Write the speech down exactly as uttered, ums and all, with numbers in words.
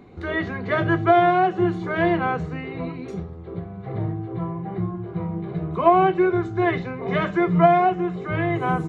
Station, catch the fastest train I see. Going to the station, catch the fastest train I see.